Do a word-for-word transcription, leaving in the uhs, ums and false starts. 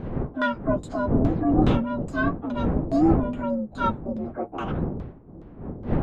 نخستین می‌کنی عملکرد و نتیجه نهایی تفسیر می‌گذارد.